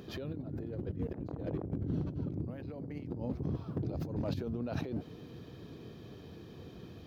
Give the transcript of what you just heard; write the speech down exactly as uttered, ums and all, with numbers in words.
formación en materia penitenciaria. No es lo mismo la formación de un agente